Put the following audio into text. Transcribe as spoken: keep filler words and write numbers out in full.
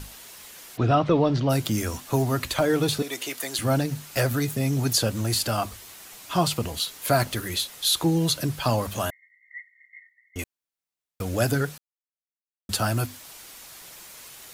Without the ones like you, who work tirelessly to keep things running, everything would suddenly stop. Hospitals, factories, schools, and power plants. The weather, time of